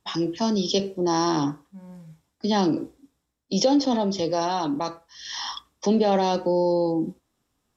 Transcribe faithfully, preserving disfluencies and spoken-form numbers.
방편이겠구나. 음. 그냥 이전처럼 제가 막 분별하고